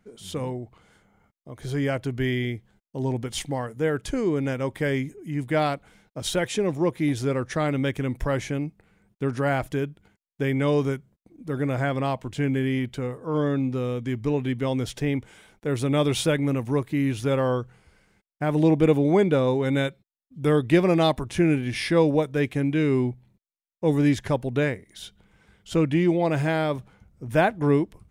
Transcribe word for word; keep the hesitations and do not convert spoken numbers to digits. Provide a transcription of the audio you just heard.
Mm-hmm. So, okay, so you have to be a little bit smart there too, in that, okay, you've got a section of rookies that are trying to make an impression. They're drafted. They know that they're going to have an opportunity to earn the, the ability to be on this team. There's another segment of rookies that are have a little bit of a window, and that they're given an opportunity to show what they can do over these couple days. So do you want to have that group